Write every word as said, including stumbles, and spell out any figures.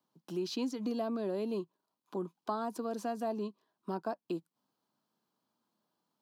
कितलींशींच डिलां मेळयलीं पूण पांच वर्सां जालीं म्हाका एक